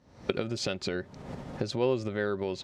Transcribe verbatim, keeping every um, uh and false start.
of the sensor, as well as the variables